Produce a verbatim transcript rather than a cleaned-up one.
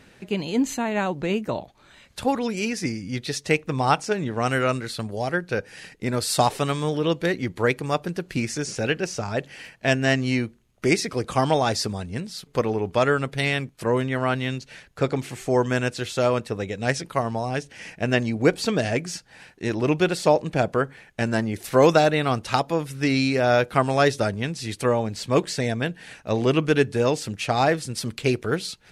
Like an inside-out bagel. Totally easy. You just take the matzah and you run it under some water to, you know, soften them a little bit. You break them up into pieces, set it aside, and then you basically caramelize some onions, put a little butter in a pan, throw in your onions, cook them for four minutes or so until they get nice and caramelized. And then you whip some eggs, a little bit of salt and pepper, and then you throw that in on top of the uh, caramelized onions. You throw in smoked salmon, a little bit of dill, some chives, and some capers.